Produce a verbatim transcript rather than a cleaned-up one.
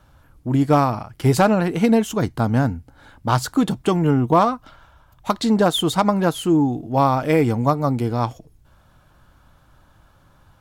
우리가 계산을 해낼 수가 있다면 마스크 접종률과 확진자 수, 사망자 수와의 연관관계가